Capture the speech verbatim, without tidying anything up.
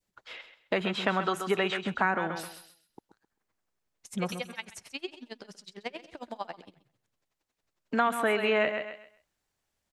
que a gente chama doce de leite com caroço. Seria mais firme o doce de leite ou mole? Nossa, ele é...